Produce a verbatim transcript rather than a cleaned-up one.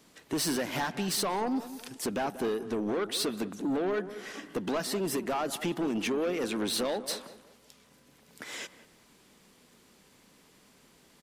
This is a happy psalm. It's about the, the works of the Lord, the blessings that God's people enjoy as a result.